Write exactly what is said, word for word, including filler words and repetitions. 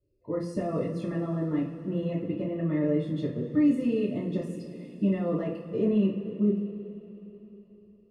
were so instrumental in like me at the beginning of my relationship with Breezy, and just, you know, like any, we've